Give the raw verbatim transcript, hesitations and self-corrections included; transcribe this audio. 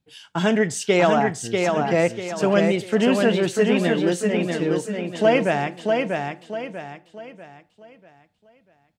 one hundred scale actors, scale okay? Scale, so when okay? these producers so when these are sitting producers there listening, to listening playback, playback, playback, playback, playback, playback, playback.